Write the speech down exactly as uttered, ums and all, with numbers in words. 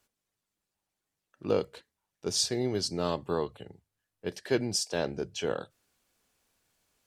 Look, the seam is now broken. It couldn't stand the jerk.